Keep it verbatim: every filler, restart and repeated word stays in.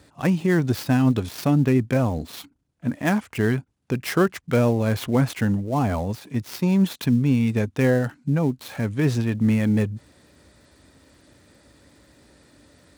I hear the sound of Sunday bells, and after the church bell lasts western whiles, it seems to me that their notes have visited me amid